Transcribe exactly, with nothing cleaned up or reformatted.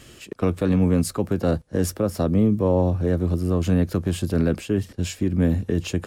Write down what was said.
kolokwialnie mówiąc, kopyta z pracami, bo ja wychodzę z założenia, kto pierwszy, ten lepszy. Też firmy czy